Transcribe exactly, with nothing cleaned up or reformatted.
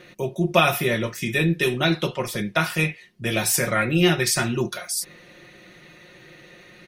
ocupa hacia el occidente un alto porcentaje de la serranía de San Lucas.